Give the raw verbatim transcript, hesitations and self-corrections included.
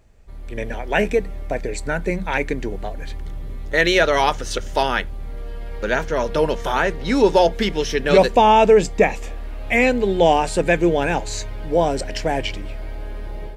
You may not like it, but there's nothing I can do about it. Any other officer, fine. But after Aldona five, you of all people should know Your that- Your father's death, and the loss of everyone else, was a tragedy.